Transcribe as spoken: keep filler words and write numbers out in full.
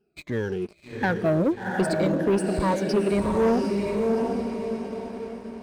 journey. Our goal is to increase the positivity in the world.